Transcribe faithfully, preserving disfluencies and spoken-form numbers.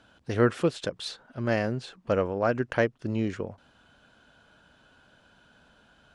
They heard footsteps, a man's, but of a lighter type than usual.